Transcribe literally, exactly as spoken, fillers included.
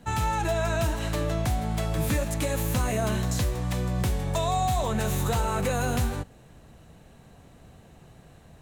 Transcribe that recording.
Wird gefeiert, ohne Frage.